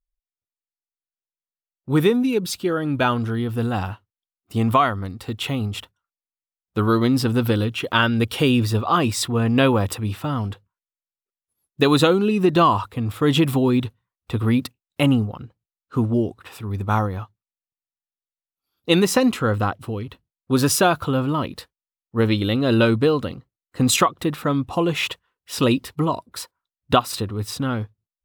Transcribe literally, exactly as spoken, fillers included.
Within the obscuring boundary of the lair, the environment had changed. The ruins of the village and the caves of ice were nowhere to be found. There was only the dark and frigid void to greet anyone who walked through the barrier. In the centre of that void was a circle of light, revealing a low building constructed from polished slate blocks, dusted with snow.